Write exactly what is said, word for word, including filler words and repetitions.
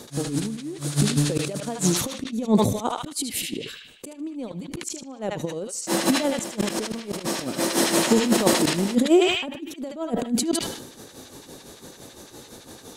Remoulu, une feuille d'abrasif repliée en trois peut suffire. Terminez en dépoussiérant à la brosse, puis à l'aspirateur dans les recoins. Pour une porte moulurée, appliquez d'abord la peinture